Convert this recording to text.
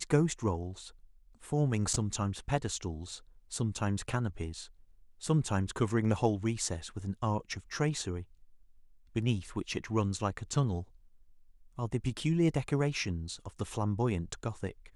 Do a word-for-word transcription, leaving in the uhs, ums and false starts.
ghost rolls, forming sometimes pedestals, sometimes canopies, sometimes covering the whole recess with an arch of tracery, beneath which it runs like a tunnel, are the peculiar decorations of the flamboyant Gothic.